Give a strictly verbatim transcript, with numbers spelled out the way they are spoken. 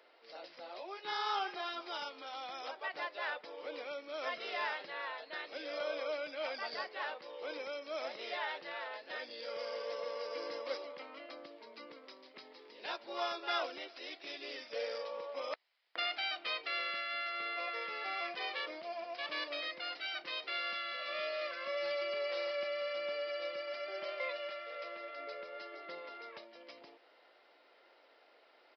Sasa unaona mama wapata tabu, Kadiana nani yo, wapata tabu, Kadiana nani yo. Ninakuomba unisikilize oh.